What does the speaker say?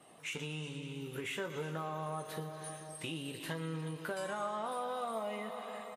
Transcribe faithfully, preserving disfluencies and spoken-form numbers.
Shri Vrishabhanath तीर्थंकराय